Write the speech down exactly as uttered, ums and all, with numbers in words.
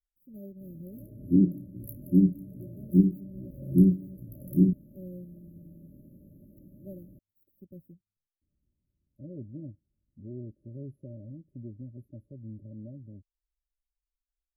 Voilà, c'est passé. Ah oui, bien. Vous trouvez ça un qui devient responsable d'une grande masse, donc